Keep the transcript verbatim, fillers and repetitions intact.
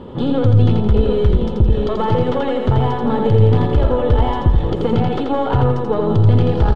Over the holy fire, my baby, not the whole liar. It's an evil arrow, send it back.